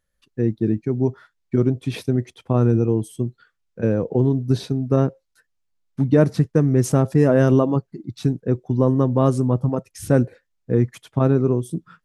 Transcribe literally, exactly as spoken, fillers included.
e, gerekiyor. Bu görüntü işleme kütüphaneleri olsun. E, onun dışında bu gerçekten mesafeyi ayarlamak için e, kullanılan bazı matematiksel e, kütüphaneler olsun.